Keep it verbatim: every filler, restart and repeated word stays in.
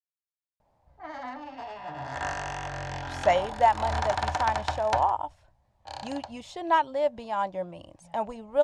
Save that money that you're trying to show off. You, you should not live beyond your means. And we really